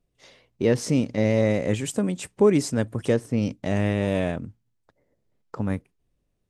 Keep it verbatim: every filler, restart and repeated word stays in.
E assim, é, é justamente por isso, né? Porque assim, é, como é?